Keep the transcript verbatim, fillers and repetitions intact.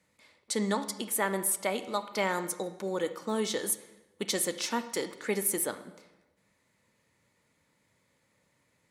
to not examine state lockdowns or border closures, which has attracted criticism.